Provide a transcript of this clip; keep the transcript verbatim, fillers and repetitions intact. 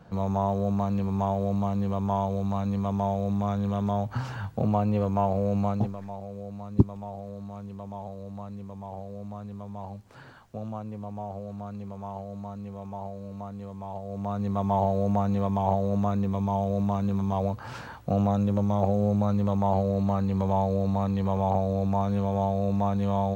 Mama woman ni mama woman ni mama woman ni mama woman ni mama woman ni mama woman ni mama woman ni mama woman ni mama woman ni mama woman ni mama woman ni mama woman ni mama woman ni mama woman ni mama woman ni mama woman ni mama woman ni mama woman ni mama woman ni mama woman ni mama woman ni mama woman ni mama woman ni mama woman ni mama